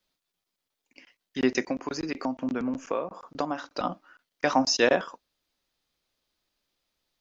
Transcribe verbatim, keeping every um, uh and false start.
Il était composé des cantons de Montfort, Dammartin, Garancières,